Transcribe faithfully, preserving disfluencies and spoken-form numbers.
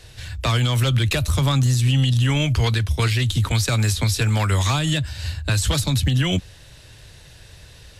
par une enveloppe de quatre-vingt-dix-huit millions pour des projets qui concernent essentiellement le rail, soixante millions